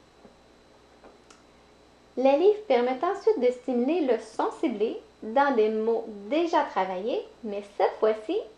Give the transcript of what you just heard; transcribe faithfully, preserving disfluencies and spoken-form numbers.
Les livres permettent ensuite de stimuler le son ciblé dans des mots déjà travaillés, mais cette fois-ci